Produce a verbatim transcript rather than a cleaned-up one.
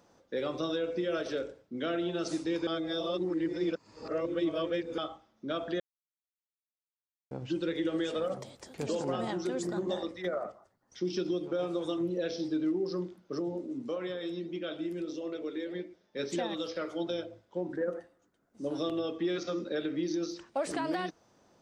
E kam thënë edhe të tjera që nga Rina si dete nga dhënu një vëdhira i vavet nga ple dy tre kilometra, do pranë njëzet minuta të tjera. Kështu që duhet bërë, do të thënë, është një detyrueshëm, për shembull, bërja e një mbikalimi në zonën e Kolemit, e cila do të shkarkonte komplet, do të thënë, pjesën e lëvizjes. Është skandal